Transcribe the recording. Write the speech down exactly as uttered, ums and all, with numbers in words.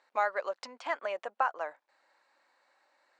Margaret looked intently at the butler.